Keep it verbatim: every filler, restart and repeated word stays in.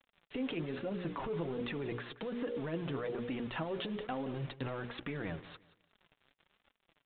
Thinking is thus equivalent to an explicit rendering of the intelligent element in our experience.